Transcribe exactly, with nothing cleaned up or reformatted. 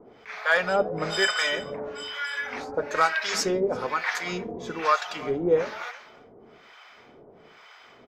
कायनात मंदिर में संक्रांति से हवन की शुरुआत की गई है।